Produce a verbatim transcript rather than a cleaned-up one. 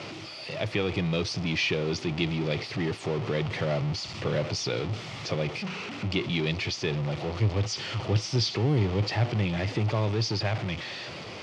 I feel like in most of these shows, they give you like three or four breadcrumbs per episode to like get you interested in like, okay, what's what's the story? What's happening? I think all this is happening.